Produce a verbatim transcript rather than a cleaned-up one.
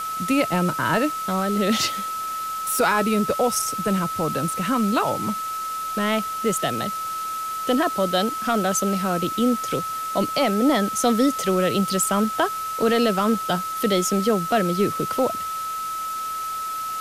det än är, ja, eller hur? Så är det ju inte oss den här podden ska handla om. Nej, det stämmer. Den här podden handlar, som ni hörde i intro, om ämnen som vi tror är intressanta och relevanta för dig som jobbar med djursjukvård.